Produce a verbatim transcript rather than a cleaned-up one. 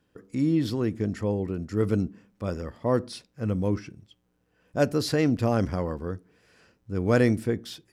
are easily controlled and driven by their hearts and emotions. At the same time, however, the wedding fix